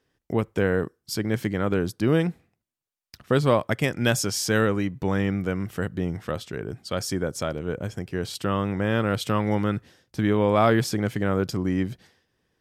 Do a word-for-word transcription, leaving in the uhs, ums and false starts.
what their significant other is doing, first of all, I can't necessarily blame them for being frustrated. So I see that side of it. I think you're a strong man or a strong woman to be able to allow your significant other to leave